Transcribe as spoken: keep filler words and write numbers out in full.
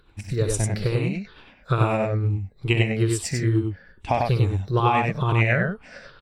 the S N K, um, getting used to talking live on air.